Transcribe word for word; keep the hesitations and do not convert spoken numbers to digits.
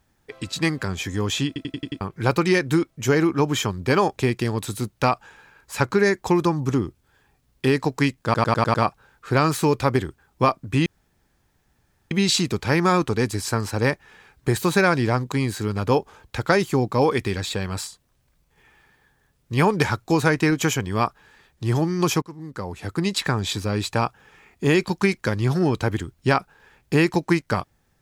いちねんかん修行し、ラトリエ・ドゥ・ジョエル・ロブションでの経験を綴ったサクレ・コルドン・ブルー、英国一家がフランスを食べるは ビービーシー とタイムアウトで絶賛され、ベストセラーにランクインするなど高い評価を得ていらっしゃいます。日本で発行されている著書には、日本の食文化をひゃくにちかん取材した英国一家日本を食べるや英国一家